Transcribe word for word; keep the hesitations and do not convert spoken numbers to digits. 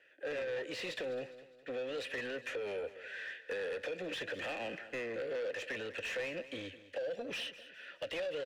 Øh, I sidste uge, du var ude at spille på øh, Pumpehuset i København, mm. øh, du spillede på Train i Aarhus, og det har været